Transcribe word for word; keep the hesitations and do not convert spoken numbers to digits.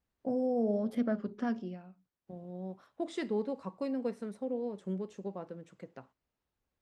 어 제발 부탁이야. 어 혹시 너도 갖고 있는 거 있으면 서로 정보 주고받으면 좋겠다.